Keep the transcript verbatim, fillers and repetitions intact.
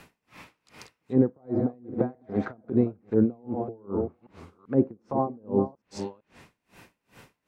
Enterprise Manufacturing Company. They're known for making sawmills